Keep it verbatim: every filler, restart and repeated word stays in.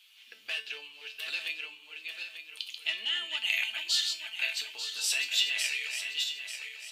the bedroom or the living room or the living room. And now what happens? Let's suppose the same scenario.